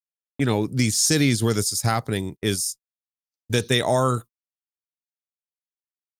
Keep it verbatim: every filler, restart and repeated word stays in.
you know, these cities where this is happening is that they are